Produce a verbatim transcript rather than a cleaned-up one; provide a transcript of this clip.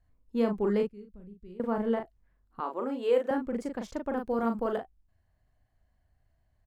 என் புள்ளைக்கு படிப்பே வரல. அவனும் ஏர்தான் பிடிச்சு கஷ்டப்பட போறான் போல.